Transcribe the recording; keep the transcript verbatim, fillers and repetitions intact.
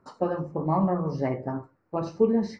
Es poden formar una roseta. Les fulles